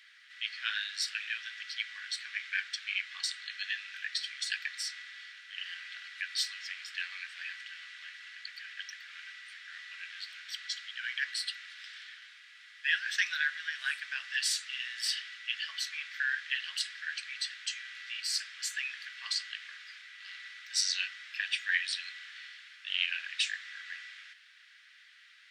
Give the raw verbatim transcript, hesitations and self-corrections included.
because I know that the keyboard is coming back to me possibly within the next few seconds, and I'm going to slow things down if I have to like look at the code, at the code and figure out what it is that I'm supposed to be doing next. The other thing that I really like about this is it helps me encourage it helps encourage me to do the simplest thing that could possibly work. This is a catchphrase in the uh, extreme programming.